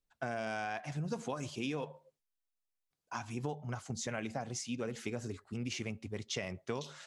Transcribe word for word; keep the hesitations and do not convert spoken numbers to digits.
eh, è venuto fuori che io avevo una funzionalità residua del fegato del quindici venti per cento,